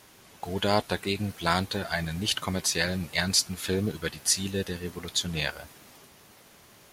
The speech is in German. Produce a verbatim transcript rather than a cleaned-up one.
Godard dagegen plante einen nicht kommerziellen, ernsten Film über die Ziele der Revolutionäre.